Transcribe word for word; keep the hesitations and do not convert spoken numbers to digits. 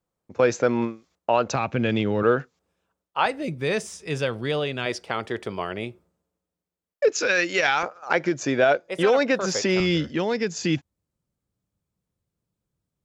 Place them on top in any order. I think this is a really nice counter to Marnie. It's a yeah, I could see that. It's you only get to see counter. you only get to see